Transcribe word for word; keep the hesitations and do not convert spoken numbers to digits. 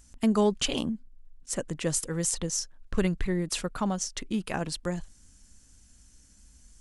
"And gold chain," said the just Aristides, putting periods for commas to eke out his breath.